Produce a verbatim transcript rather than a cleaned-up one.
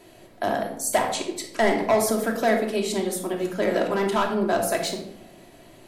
uh, statute. And also for clarification, I just want to be clear that when I'm talking about section